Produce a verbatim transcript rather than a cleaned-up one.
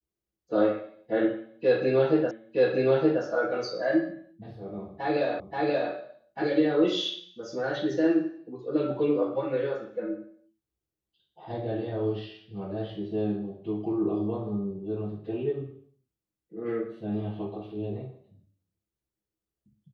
طيب حلو. كده اتنين واحد. كده اتنين واحد. هسألك أنا سؤال. اسأل اه حاجة حاجة حاجة ليها وش بس ملهاش لسان، وبتقول لك بكل الأخبار من غير ما تتكلم. حاجة ليها وش ملهاش لسان وبتقول كل الأخبار من غير ما تتكلم. مم. ثانية أفكر فيها دي.